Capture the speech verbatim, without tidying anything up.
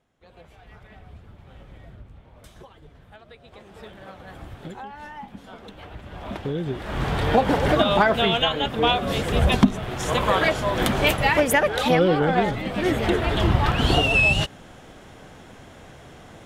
Got this. I don't think he can sit around there. Uh, what is it? What, what no, the no, not, not the biofreeze. He's got the sticker on his shoulder. Wait, is that a camera? Oh,